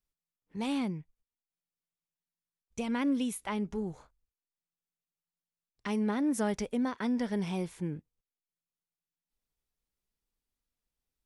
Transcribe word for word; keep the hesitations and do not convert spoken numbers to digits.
Man. Der Mann liest ein Buch. Ein Mann sollte immer anderen helfen.